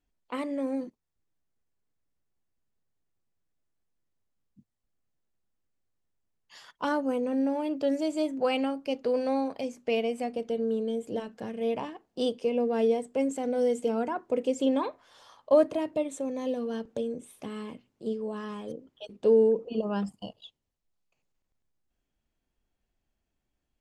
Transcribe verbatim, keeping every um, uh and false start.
Ah, no. Ah, bueno, no, entonces es bueno que tú no esperes a que termines la carrera y que lo vayas pensando desde ahora, porque si no, otra persona lo va a pensar igual que tú y lo va a hacer.